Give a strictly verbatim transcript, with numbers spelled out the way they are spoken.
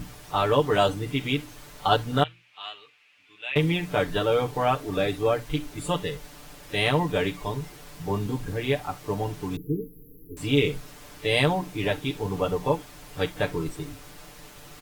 আৰব ৰাজনীতিবিদ আদনান আল দুলাইমিৰ কাৰ্যালয়ৰ পৰা ওলাই যোৱাৰ ঠিক পিছতে তেওঁৰ গাড়ীখন বন্দুকধাৰীয়ে আক্ৰমণ কৰিছিল, যিয়ে তেওঁৰ ইৰাকী অনুবাদকক হত্যা কৰিছিল।